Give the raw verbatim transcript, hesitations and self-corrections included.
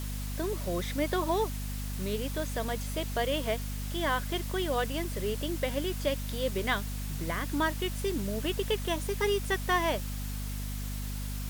तुम होश में तो हो? मेरी तो समझ से परे है कि आखिर कोई ऑडियंस रेटिंग पहले चेक किए बिना ब्लैक मार्केट से मूवी टिकट कैसे खरीद सकता है?